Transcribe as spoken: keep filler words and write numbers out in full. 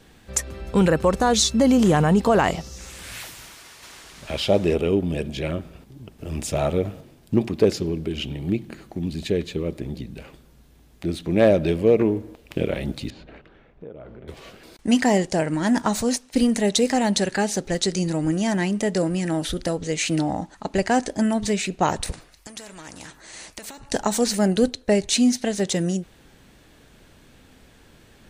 Un reportaj de Liliana Nicolae. Așa de rău mergea în țară, nu puteai să vorbești nimic, cum ziceai ceva te înghidea. Când spuneai adevărul, era închis. Era greu. Michael Thurman a fost printre cei care a încercat să plece din România înainte de o mie nouă sute optzeci și nouă. A plecat în optzeci și patru, în Germania. De fapt, a fost vândut pe cincisprezece mii